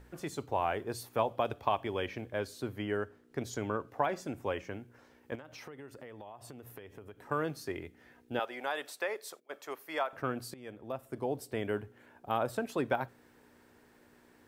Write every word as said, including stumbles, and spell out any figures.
Currency supply is felt by the population as severe consumer price inflation, and that triggers a loss in the faith of the currency. Now, the United States went to a fiat currency and left the gold standard uh, essentially back